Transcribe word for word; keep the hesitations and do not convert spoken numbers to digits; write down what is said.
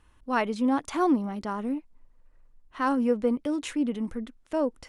Why did you not tell me, my daughter? How you have been ill-treated and provoked